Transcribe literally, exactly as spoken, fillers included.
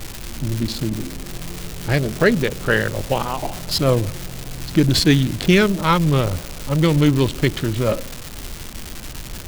You can be seated. I haven't prayed that prayer in a while, so it's good to see you. Kim, I'm uh, I'm going to move those pictures up.